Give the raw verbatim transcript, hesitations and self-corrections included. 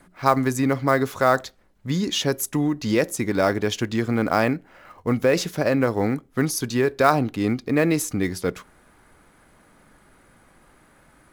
haben wir sie nochmal gefragt, wie schätzt du die jetzige Lage der Studierenden ein und welche Veränderungen wünschst du dir dahingehend in der nächsten Legislatur?